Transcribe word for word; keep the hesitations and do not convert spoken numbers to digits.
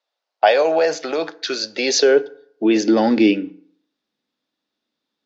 I always look to the desert with longing.